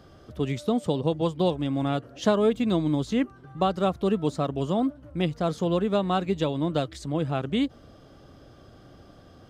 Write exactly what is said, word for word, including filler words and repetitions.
Тоҷикистон солҳо боз доғ мемонад. Шароити номуносиб, бадрафторӣ бо сарбозон, меҳтарсолорӣ ва марги ҷавонон дар қисмҳои ҳарбӣ